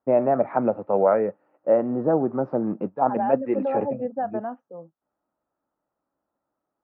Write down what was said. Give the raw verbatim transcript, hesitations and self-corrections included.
يعني نعمل حملة تطوعية، آآ نزوّد مثلًا الدعم على الأقل المادي كل واحد للشركات يبدأ الكبيرة. بنفسه.